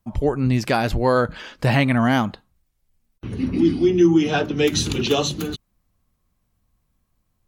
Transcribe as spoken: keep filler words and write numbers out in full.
important these guys were to hanging around. We, we knew we had to make some adjustments.